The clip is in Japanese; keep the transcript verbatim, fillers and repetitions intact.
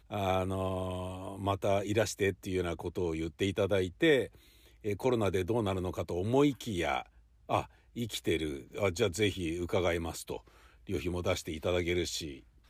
あのまたいらしてっていうようなことを言っていただいて、えコロナでどうなるのかと思いきや、あ、生きてる、あ、じゃあぜひ伺いますと旅費も出していただけるし、